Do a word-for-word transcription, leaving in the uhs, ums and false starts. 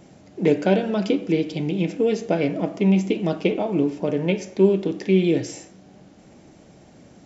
The current market play can be influenced by an optimistic market outlook for the next two to three years.